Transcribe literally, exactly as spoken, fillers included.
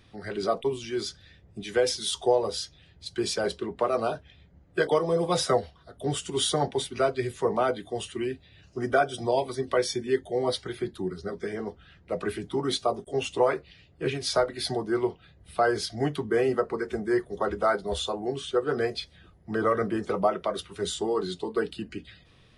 realizado todos os dias em diversas escolas especiais pelo Paraná. E agora uma inovação, a construção, a possibilidade de reformar, de construir unidades novas em parceria com as prefeituras, né? O terreno da prefeitura, o Estado constrói, e a gente sabe que esse modelo faz muito bem e vai poder atender com qualidade nossos alunos e, obviamente, um melhor ambiente de trabalho para os professores e toda a equipe